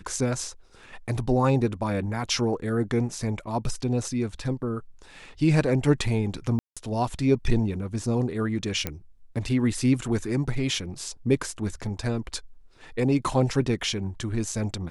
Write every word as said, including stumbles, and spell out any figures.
success, and blinded by a natural arrogance and obstinacy of temper, he had entertained the most lofty opinion of his own erudition, and he received with impatience, mixed with contempt, any contradiction to his sentiments.